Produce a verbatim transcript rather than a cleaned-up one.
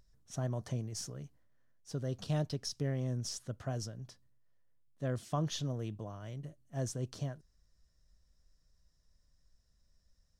simultaneously. So they can't experience the present. They're functionally blind as they can't.